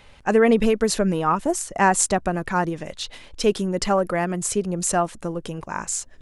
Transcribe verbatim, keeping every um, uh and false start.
"Are there any papers from the office?" asked Stepan Arkadyevitch, taking the telegram and seating himself at the looking-glass.